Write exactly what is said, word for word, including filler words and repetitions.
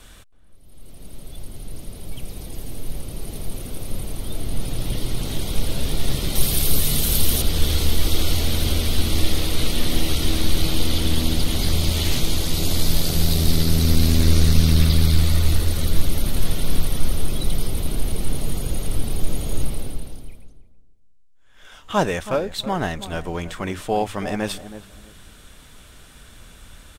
Hi there folks, my name's Nova Wing twenty-four from M S...